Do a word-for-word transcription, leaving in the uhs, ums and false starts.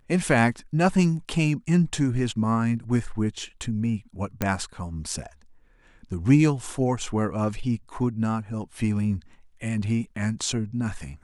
In fact, nothing came into his mind with which to meet what Bascombe said, the real force whereof he could not help feeling, and he answered nothing.